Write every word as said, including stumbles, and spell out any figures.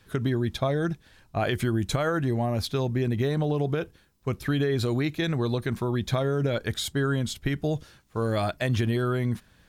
Could be retired. Uh, if you're retired, you want to still be in the game a little bit, put three days a week in. We're looking for retired, uh, experienced people for uh, engineering,